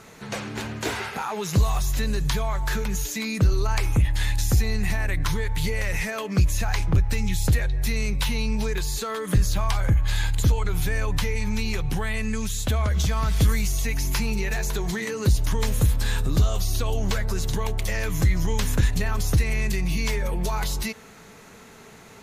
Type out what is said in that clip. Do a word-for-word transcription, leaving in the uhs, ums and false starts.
I was lost in the dark, couldn't see the light. Sin had a grip, yeah, it held me tight. But then you stepped in, king with a servant's heart. Tore the veil, gave me a brand new start. John three sixteen, yeah, that's the realest proof. Love so reckless, broke every roof. Now I'm standing here, washed in